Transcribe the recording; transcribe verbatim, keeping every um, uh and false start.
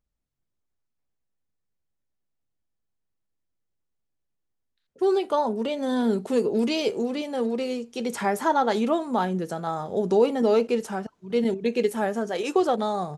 그러니까 우리는 그 우리 우리는 우리끼리 잘 살아라 이런 마인드잖아. 어 너희는 너희끼리 잘 사, 우리는 우리끼리 잘 사자 이거잖아.